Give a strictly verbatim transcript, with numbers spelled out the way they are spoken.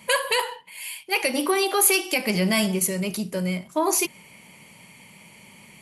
なんかニコニコ接客じゃないんですよね、きっとね。本心